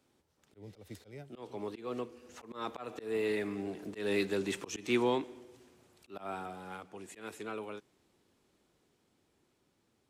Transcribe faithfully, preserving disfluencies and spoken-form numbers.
Pregunta la Fiscalía. No, como digo, no forma parte de, de, del dispositivo la Policía Nacional o Guardia